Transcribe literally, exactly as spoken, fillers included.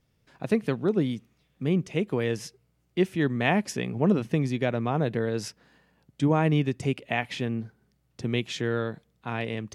I think the really main takeaway is if you're maxing, one of the things you got to monitor is, do I need to take action to make sure I am